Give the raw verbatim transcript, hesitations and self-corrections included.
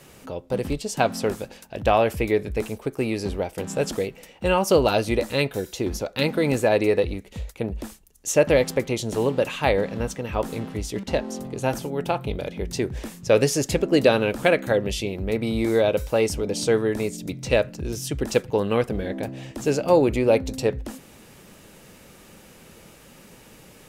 But if you just have sort of a, a dollar figure that they can quickly use as reference, that's great. And it also allows you to anchor too. So anchoring is the idea that you can set their expectations a little bit higher, and that's going to help increase your tips, because that's what we're talking about here too. So this is typically done on a credit card machine. Maybe you're at a place where the server needs to be tipped. This is super typical in North America. It says, oh, would you like to tip